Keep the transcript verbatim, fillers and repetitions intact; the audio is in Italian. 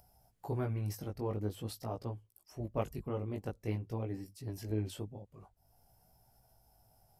Come amministratore del suo stato, fu particolarmente attento alle esigenze del suo popolo.